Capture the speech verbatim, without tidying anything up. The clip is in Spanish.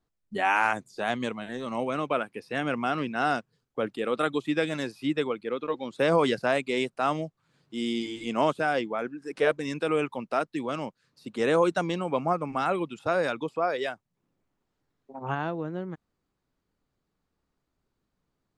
Ya, ¿sabes? Mi hermanito, no, bueno, para las que sea, mi hermano, y nada, cualquier otra cosita que necesite, cualquier otro consejo, ya sabes que ahí estamos, y, y no, o sea, igual queda pendiente lo del contacto, y bueno, si quieres hoy también nos vamos a tomar algo, tú sabes, algo suave ya. Ah, bueno, hermano.